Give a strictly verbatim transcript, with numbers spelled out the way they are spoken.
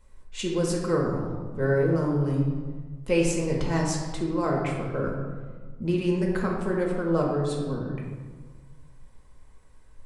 She was a girl, very lonely, facing a task too large for her, needing the comfort of her lover's word.